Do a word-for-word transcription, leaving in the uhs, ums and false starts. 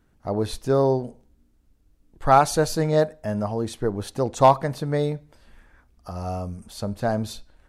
I was still processing it, and the Holy Spirit was still talking to me. Um, sometimes